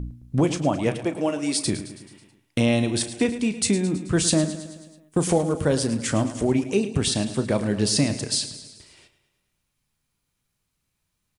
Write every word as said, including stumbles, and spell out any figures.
Which one? You have to pick one of these two. And it was fifty-two percent for former President Trump, forty-eight percent for Governor DeSantis.